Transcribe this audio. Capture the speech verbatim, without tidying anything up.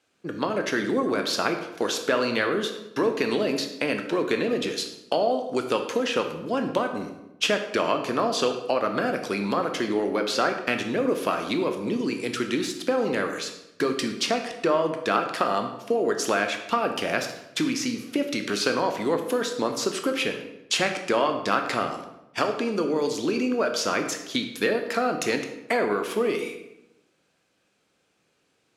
Monitor your website for spelling errors, broken links, and broken images, all with the push of one button. CheckDog can also automatically monitor your website and notify you of newly introduced spelling errors. Go to checkdog.com forward slash podcast to receive fifty percent off your first month subscription. checkdog dot com, helping the world's leading websites keep their content error-free.